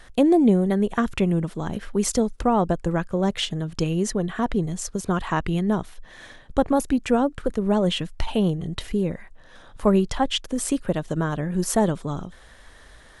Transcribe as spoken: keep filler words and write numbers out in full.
In the noon and the afternoon of life, we still throb at the recollection of days when happiness was not happy enough, but must be drugged with the relish of pain and fear. For he touched the secret of the matter who said of love,